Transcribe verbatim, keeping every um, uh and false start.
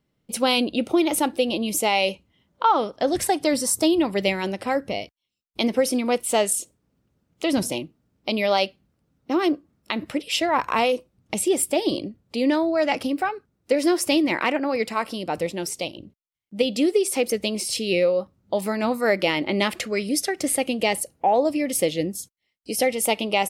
It's when you point at something and you say, oh, it looks like there's a stain over there on the carpet. And the person you're with says, there's no stain. And you're like, no, I'm I'm pretty sure I, I, I see a stain. Do you know where that came from? There's no stain there. I don't know what you're talking about. There's no stain. They do these types of things to you over and over again, enough to where you start to second guess all of your decisions. You start to second guess